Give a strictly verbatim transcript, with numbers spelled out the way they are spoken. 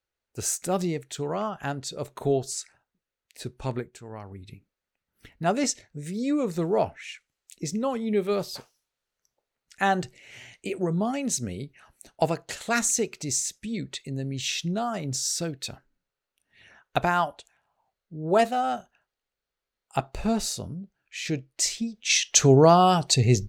the study of Torah, and of course to public Torah reading. Now this view of the Rosh is not universal, and it reminds me of a classic dispute in the Mishnah in Sota about whether a person should teach Torah to his